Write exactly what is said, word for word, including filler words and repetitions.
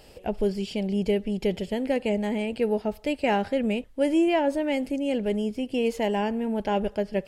opposition leader Peter Dutton का कहना है कि वो हफ्ते के आखिर में वजीर आजम एंथनी अल्बनीज़ी के इस ऐलान में मुताबिकत रख